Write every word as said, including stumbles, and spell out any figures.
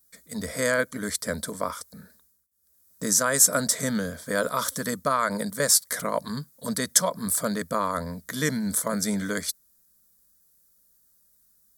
in det her gløgten til varten. Det seis an Himmel, vel achter de Bagen in West krabben, und de Toppen von de Bagen glimmen von sin Lücht.